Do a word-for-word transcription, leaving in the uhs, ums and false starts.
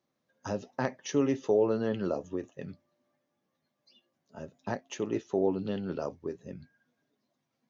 I've actually fallen in love with him. I've actually fallen in love with him.